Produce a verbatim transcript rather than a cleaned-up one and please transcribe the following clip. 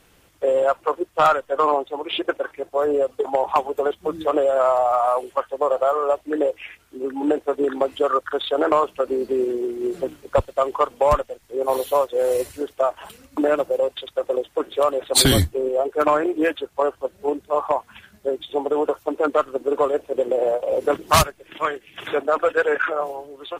eh, approfittare, però non siamo riusciti perché poi abbiamo avuto l'espulsione a un quarto d'ora dalla fine, nel momento di maggior pressione nostra di, di, di Capitan Corbone, perché io non lo so se è giusta o meno, però c'è stata l'espulsione, siamo sì. stati anche noi in dieci e poi a quel punto eh, ci siamo dovuti accontentare tra virgolette del, del fare, che poi se andiamo a vedere un risultato